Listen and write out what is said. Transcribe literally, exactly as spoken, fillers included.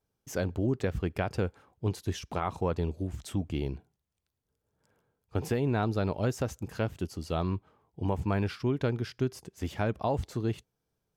ließ ein Boot der Fregatte uns durch Sprachrohr den Ruf zugehen. Conseil nahm seine äußersten Kräfte zusammen, um auf meine Schultern gestützt, sich halb aufzurichten